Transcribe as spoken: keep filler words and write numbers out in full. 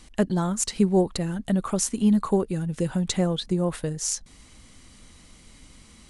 At last he walked out and across the inner courtyard of the hotel to the office.